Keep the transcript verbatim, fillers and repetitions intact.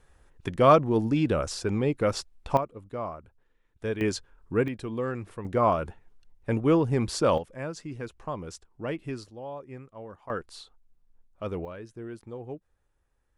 that God will lead us and make us taught of God, that is, ready to learn from God, and will himself, as he has promised, write his law in our hearts. Otherwise there is no hope.